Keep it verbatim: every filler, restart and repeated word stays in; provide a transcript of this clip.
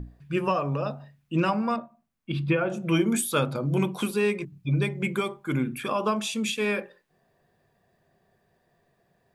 bir varlığa inanma ihtiyacı duymuş zaten. Bunu kuzeye gittiğinde bir gök gürültüyor. Adam şimşeğe